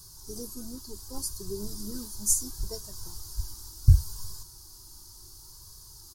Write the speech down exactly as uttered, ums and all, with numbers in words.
Il évolue au poste de milieu offensif ou d'attaquant.